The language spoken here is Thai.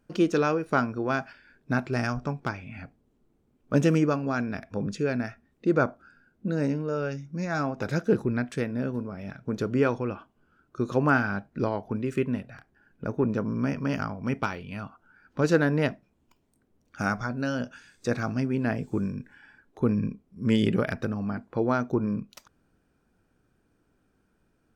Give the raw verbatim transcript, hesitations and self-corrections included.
เมื่อกี้จะเล่าให้ฟังคือว่านัดแล้วต้องไปครับมันจะมีบางวันน่ะผมเชื่อนะที่แบบเหนื่อยจังเลยไม่เอาแต่ถ้าเกิดคุณนัดเทรนเนอร์คุณไว้อ่ะคุณจะเบี้ยวเขาเหรอคือเขามารอคุณที่ฟิตเนสอ่ะแล้วคุณจะไม่ไม่เอาไม่ไปอย่างเงี้ยเพราะฉะนั้นเนี่ยหาพาร์ทเนอร์จะทำให้วินัยคุณคุณมีโดยอัตโนมัติเพราะว่าคุณ